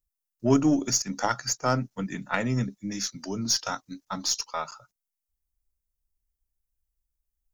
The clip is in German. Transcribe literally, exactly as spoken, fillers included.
Urdu ist in Pakistan und in einigen indischen Bundesstaaten Amtssprache.